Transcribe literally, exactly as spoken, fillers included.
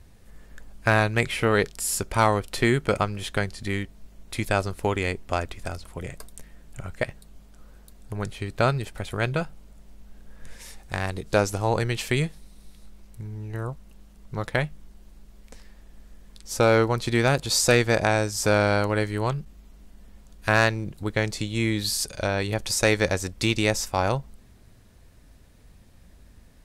and make sure it's a power of two, but I'm just going to do two thousand forty-eight by two thousand forty-eight. Okay, and once you're done, just press render and it does the whole image for you. Okay, so once you do that, just save it as uh, whatever you want, and we're going to use uh, you have to save it as a D D S file.